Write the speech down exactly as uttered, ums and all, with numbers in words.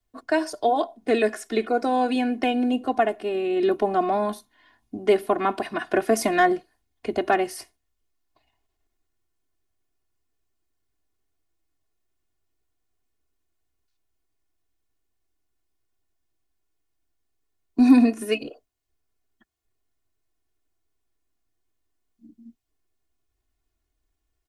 buscas o te lo explico todo bien técnico para que lo pongamos de forma pues más profesional. ¿Qué te parece? Sí.